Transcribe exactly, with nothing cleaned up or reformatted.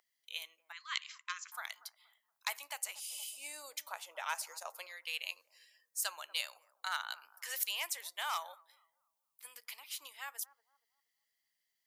in my life as a friend? I think that's a huge question to ask yourself when you're dating someone new. Um, because if the answer is no, then the connection you have is